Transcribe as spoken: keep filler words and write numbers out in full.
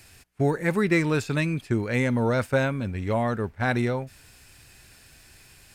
For everyday listening to A M or F M in the yard or patio,